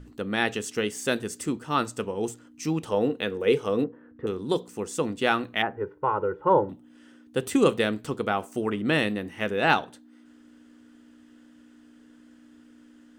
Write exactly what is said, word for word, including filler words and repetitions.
The magistrate sent his two constables, Zhu Tong and Lei Heng, to look for Song Jiang at his father's home. The two of them took about forty men and headed out.